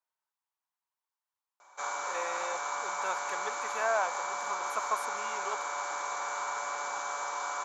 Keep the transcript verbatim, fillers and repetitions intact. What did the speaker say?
آه، انت كملت فيها كملت في المدرسة الخاصة دي نقطة؟